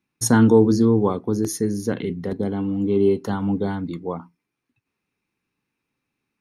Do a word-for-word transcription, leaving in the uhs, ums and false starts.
Asanga obuzibu bw'akozesezza eddagala mu ngeri etamugambibwa.